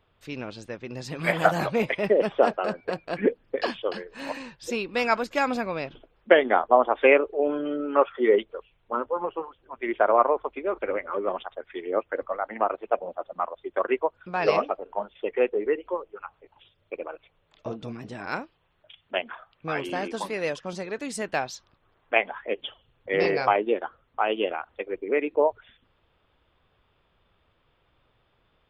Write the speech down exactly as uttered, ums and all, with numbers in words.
finos este fin de semana también. Exactamente, eso mismo. Sí, venga, pues ¿qué vamos a comer? Venga, vamos a hacer unos fideitos. Bueno, podemos utilizar o arroz o fideos, pero venga, hoy vamos a hacer fideos, pero con la misma receta podemos hacer un arrocito rico. Vale. Lo vamos a hacer con secreto ibérico y unas setas. ¿Qué te parece? Oh, toma ya. Venga. Me gustan estos con... fideos, con secreto y setas. Venga, hecho. Eh, paellera, paellera, secreto ibérico.